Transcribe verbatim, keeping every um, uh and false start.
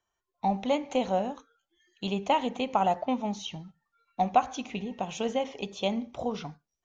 En pleine Terreur, il est arrêté par la Convention, en particulier par Joseph-Étienne Projean.